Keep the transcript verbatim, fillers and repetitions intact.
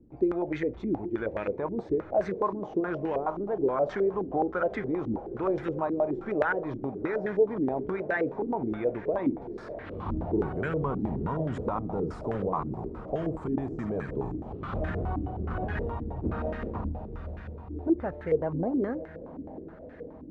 tem o objetivo de levar até você as informações do agronegócio e do cooperativismo, dois dos maiores pilares do desenvolvimento e da economia do país. Programa de Mãos Dadas com o Agro. Oferecimento. Um café da manhã